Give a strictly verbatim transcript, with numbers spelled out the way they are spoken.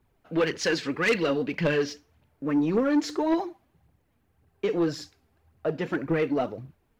what it says for grade level, because when you were in school, it was a different grade level.